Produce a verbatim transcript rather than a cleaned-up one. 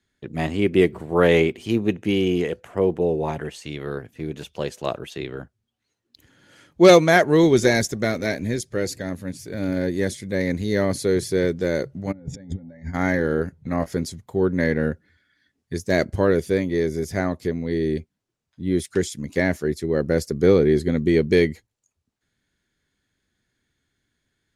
Man, he'd be a great he would be a Pro Bowl wide receiver if he would just play slot receiver. Well, Matt Rule was asked about that in his press conference uh, yesterday, and he also said that one of the things when they hire an offensive coordinator is that part of the thing is, is how can we use Christian McCaffrey to our best ability is going to be a big